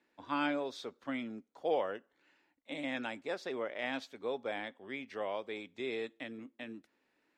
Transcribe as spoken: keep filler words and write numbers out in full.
Ohio Supreme Court, and I guess they were asked to go back, redraw. They did, and and